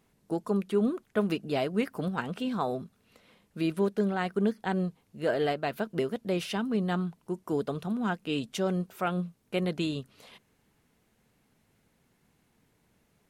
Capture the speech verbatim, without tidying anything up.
của công chúng trong việc giải quyết khủng hoảng khí hậu. Vị vua tương lai của nước Anh gợi lại bài phát biểu cách đây sáu mươi năm của cựu Tổng thống Hoa Kỳ John Frank Kennedy